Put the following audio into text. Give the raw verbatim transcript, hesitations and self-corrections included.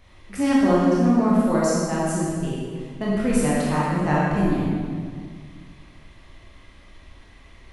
Example, there's no more force without sympathy than precept had without opinion.